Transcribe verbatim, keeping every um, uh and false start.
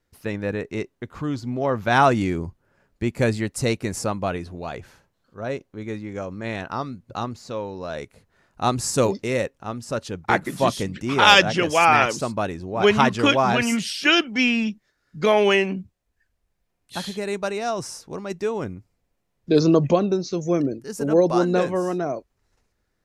thing that it, it accrues more value because you're taking somebody's wife, right? Because you go, man, I'm I'm so like I'm so it. I'm such a big fucking deal. Hide I your can wives. Snatch somebody's wife. When hide you your could, wives. When you should be going. I could get anybody else. What am I doing? There's an abundance of women. There's the world abundance. will never run out.